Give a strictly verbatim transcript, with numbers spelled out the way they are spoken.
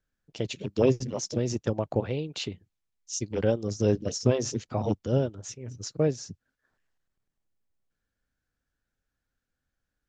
Que é tipo dois bastões e tem uma corrente segurando os dois bastões e ficar rodando, assim, essas coisas.